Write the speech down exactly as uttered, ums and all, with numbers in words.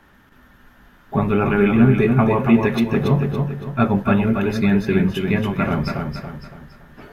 Cuando la rebelión de Agua Prieta explotó, acompañó al presidente venustiano Carranza.